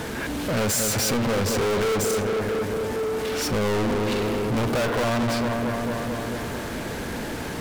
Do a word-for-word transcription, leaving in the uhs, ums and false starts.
as simple as it is. So, no background.